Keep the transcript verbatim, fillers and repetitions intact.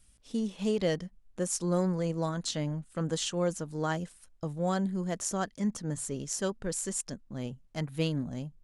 He hated this lonely launching from the shores of life of one who had sought intimacy so persistently and vainly.